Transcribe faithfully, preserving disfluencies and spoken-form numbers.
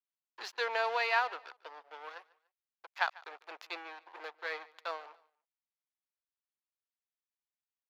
Is there no way out of it, little boy? The captain continued in a grave tone.